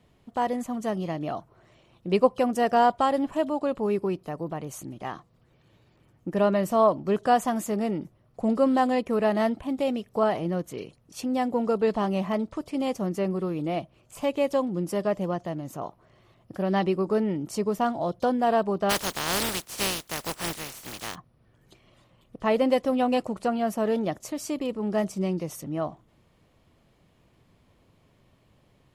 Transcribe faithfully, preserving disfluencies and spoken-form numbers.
빠른 성장이라며 미국 경제가 빠른 회복을 보이고 있다고 말했습니다. 그러면서 물가 상승은 공급망을 교란한 팬데믹과 에너지, 식량 공급을 방해한 푸틴의 전쟁으로 인해 세계적 문제가 돼왔다면서 그러나 미국은 지구상 어떤 나라보다 더 나은 위치에 있다고 강조했습니다. 바이든 대통령의 국정연설은 약 칠십이 분간 진행됐으며